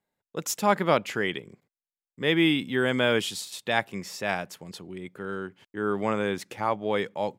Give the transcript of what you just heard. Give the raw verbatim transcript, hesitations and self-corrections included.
Let's talk about trading. Maybe your M O is just stacking sats once a week, or you're one of those cowboy alt